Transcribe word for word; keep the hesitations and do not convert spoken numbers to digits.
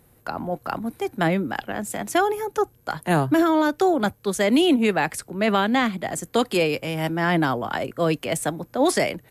mukaan, mutta nyt mä ymmärrän sen. Se on ihan totta. Joo. Mehän ollaan tuunattu se niin hyväksi, kun me vaan nähdään se. Toki ei, eihän me aina olla oikeassa, mutta usein